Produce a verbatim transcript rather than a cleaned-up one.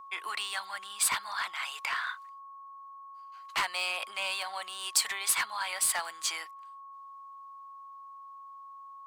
우리 영혼이 사모하나이다. 밤에 내 영혼이 주를 사모하여 싸운즉